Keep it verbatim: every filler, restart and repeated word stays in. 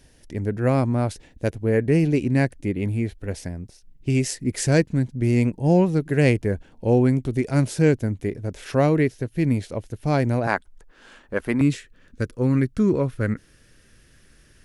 in the dramas that were daily enacted in his presence, his excitement being all the greater owing to the uncertainty that shrouded the finish of the final act, a finish that only too often